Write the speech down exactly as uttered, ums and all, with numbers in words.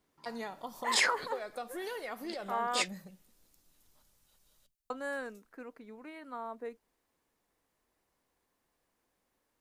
아니야. 어, 이거 약간 훈련이야, 훈련, 아. 나한테는. 나는 그렇게 요리나 베이킹